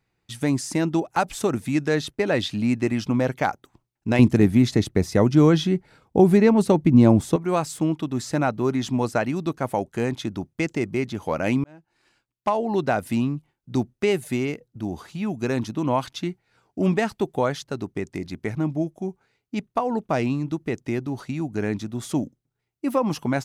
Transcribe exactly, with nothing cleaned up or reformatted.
vêm sendo absorvidas pelas líderes no mercado. Na entrevista especial de hoje, ouviremos a opinião sobre o assunto dos senadores Mozarildo Cavalcante, do P T B de Roraima, Paulo Davim, do P V do Rio Grande do Norte, Humberto Costa, do P T de Pernambuco, e Paulo Paim, do P T do Rio Grande do Sul. E vamos começar